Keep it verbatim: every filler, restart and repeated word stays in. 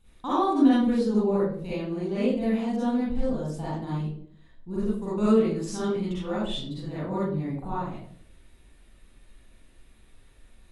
All the members of the Wharton family laid their heads on their pillows that night, with a foreboding of some interruption to their ordinary quiet.